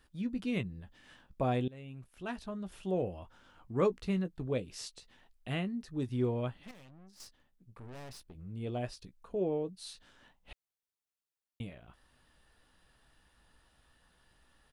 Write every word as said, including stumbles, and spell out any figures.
You begin by laying flat on the floor, roped in at the waist, and with your hands grasping the elastic cords here.